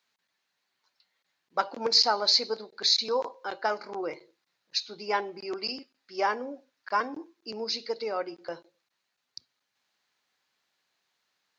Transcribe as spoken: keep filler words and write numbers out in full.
Va començar la seva educació a Karlsruhe, estudiant violí, piano, cant i música teòrica.